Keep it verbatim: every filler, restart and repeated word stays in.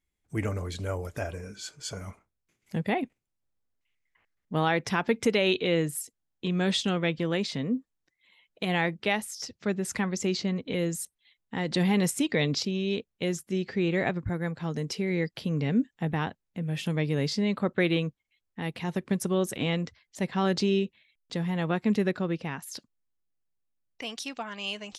we don't always know what that is. So, okay. Well, our topic today is emotional regulation. And our guest for this conversation is uh, Johanna Seagren. She is the creator of a program called Interior Kingdom about emotional regulation, incorporating uh, Catholic principles and psychology. Johanna, welcome to the Kolbe Cast. Thank you, Bonnie. Thank